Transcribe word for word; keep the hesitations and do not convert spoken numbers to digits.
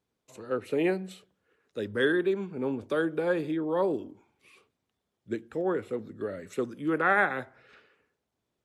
for our sins. They buried him, and on the third day he arose, victorious over the grave, so that you and I